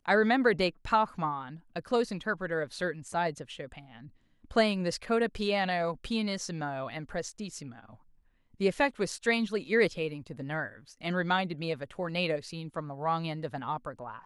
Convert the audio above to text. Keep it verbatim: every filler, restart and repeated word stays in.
I remember Dave Pachmann, a close interpreter of certain sides of Chopin, playing this coda piano, pianissimo, and prestissimo. The effect was strangely irritating to the nerves and reminded me of a tornado seen from the wrong end of an opera glass.